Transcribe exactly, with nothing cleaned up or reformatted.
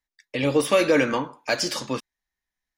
Elle reçoit également, à titre posthume,